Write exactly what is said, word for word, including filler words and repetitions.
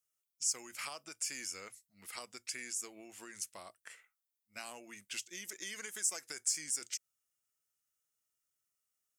So we've had the teaser, and we've had the tease that Wolverine's back. Now we just, even even if it's like the teaser